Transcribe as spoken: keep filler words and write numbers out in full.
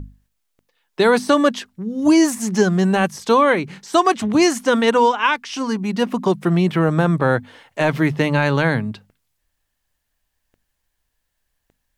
There is so much wisdom in that story. So much wisdom, it will actually be difficult for me to remember everything I learned.